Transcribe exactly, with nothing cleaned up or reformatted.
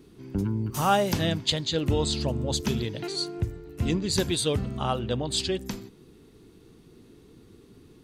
Hi, I am Chanchal Bose from Mostly Linux. In this episode, I'll demonstrate